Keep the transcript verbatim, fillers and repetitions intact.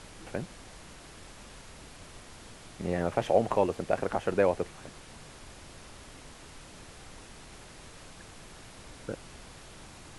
فاهم يعني؟ ما فيهاش عوم خالص، انت اخرك عشر دقايق وهتطلع يعني.